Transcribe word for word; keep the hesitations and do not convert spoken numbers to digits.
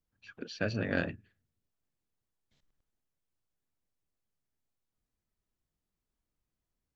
Você acha legal?